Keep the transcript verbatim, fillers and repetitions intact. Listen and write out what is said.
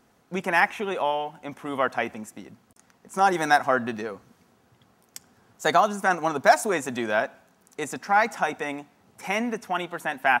we can actually all improve our typing speed. It's not even that hard to do. Psychologists found one of the best ways to do that is to try typing ten to twenty percent faster